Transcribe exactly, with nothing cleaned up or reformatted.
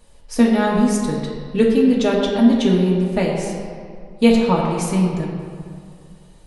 So now he stood, looking the judge and the jury in the face, yet hardly seeing them.